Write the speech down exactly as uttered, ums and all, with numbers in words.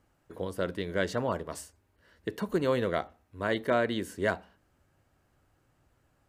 コンサルティング会社もあります。で、特に多いのがマイカーリースや